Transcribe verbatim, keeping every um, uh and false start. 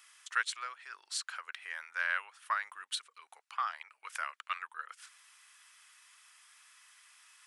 stretch low hills covered here and there with fine groups of oak or pine without undergrowth.